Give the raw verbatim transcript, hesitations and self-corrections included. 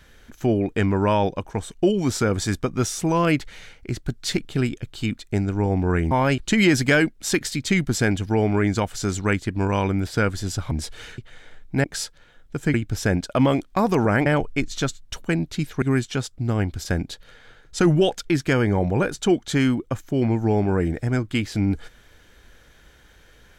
fall in morale across all the services, but the slide is particularly acute in the Royal Marine. High. Two years ago, sixty-two percent of Royal Marines officers rated morale in the services as high. Next, the three percent. Among other ranks, now it's just twenty-three, is just nine percent. So what is going on? Well, let's talk to a former Royal Marine, Emil Geeson.